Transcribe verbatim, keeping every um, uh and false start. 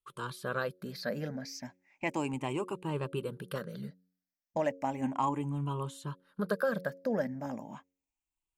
puhtaassa raittiissa ilmassa ja toimita joka päivä pidempi kävely. Ole paljon auringonvalossa, mutta karta tulen valoa.